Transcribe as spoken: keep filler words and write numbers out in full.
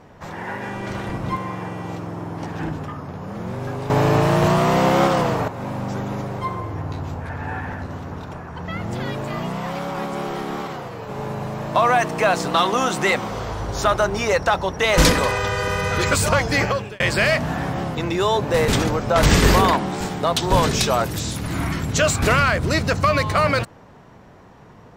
All right, Gus, now lose them. Sadanie Takotesco. Just like the old days, eh? In the old days, we were dodging bombs, not loan sharks. Just drive. Leave the funny comments.